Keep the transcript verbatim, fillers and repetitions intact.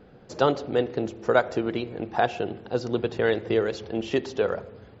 Stunt Menken's productivity and passion as a libertarian theorist and shit-stirrer.